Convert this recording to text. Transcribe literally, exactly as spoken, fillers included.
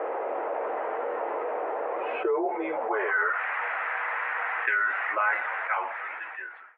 Show me where there is light out in the desert.